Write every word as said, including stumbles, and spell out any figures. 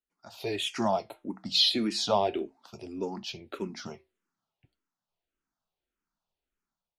A first strike would be suicidal for the launching country.